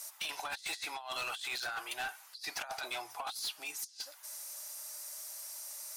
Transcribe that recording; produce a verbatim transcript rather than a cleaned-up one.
In qualsiasi modo lo si esamina, si tratta di un post-Smith